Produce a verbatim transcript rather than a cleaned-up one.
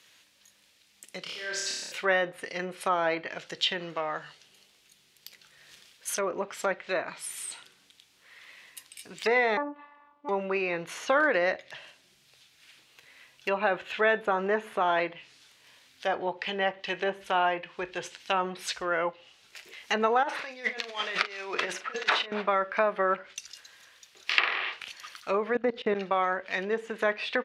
adheres to the threads inside of the chin bar. So it looks like this. Then when we insert it, you'll have threads on this side that will connect to this side with this thumb screw. And the last thing you're going to want to do is put the chin bar cover over the chin bar, and this is extra